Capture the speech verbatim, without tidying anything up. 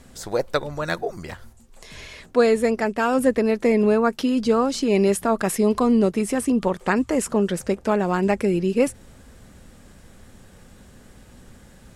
supuesto con buena cumbia. Pues encantados de tenerte de nuevo aquí, Josh, y en esta ocasión con noticias importantes con respecto a la banda que diriges.